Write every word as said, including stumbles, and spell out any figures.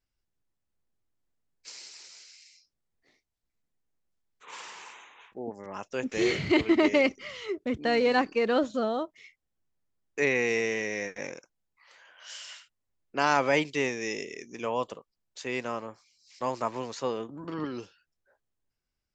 Un rato este. Porque, Está bien mm, asqueroso. eh, nada, veinte de, de lo otro. Sí, no, no. No, tampoco. so-